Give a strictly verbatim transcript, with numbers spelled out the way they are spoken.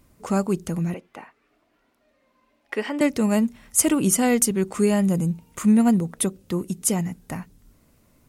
구하고 있다고 말했다. 그 한 달 동안 새로 이사할 집을 구해야 한다는 분명한 목적도 잊지 않았다.